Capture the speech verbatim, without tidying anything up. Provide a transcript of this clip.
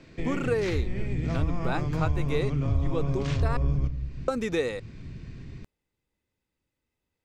Hurray, ನನ್ನ bank ಖಾತೆಗೆ ಇವತ್ತು ಟ್ಯಾಕ್ಸ್ ಬಂದಿದೆ.